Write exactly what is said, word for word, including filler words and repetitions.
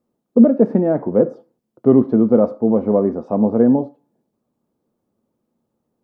Zoberte si nejakú vec, ktorú ste doteraz považovali za samozrejmosť,